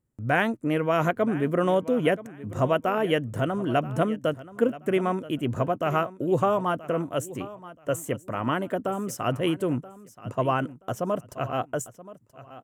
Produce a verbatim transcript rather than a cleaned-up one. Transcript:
Bank निर्वाहकं विवृणोतु यत् भवता यत् धनं लब्धं तत् कृत्रिमम् इति भवतः ऊहामात्रम् अस्ति, तस्य प्रामाणिकतां साधयितुं भवान् असमर्थः अस्ति।